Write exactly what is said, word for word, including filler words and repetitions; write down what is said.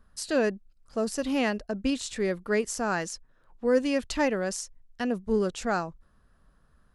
stood, close at hand, a beech tree of great size, worthy of Tityrus and of Boulatruelle.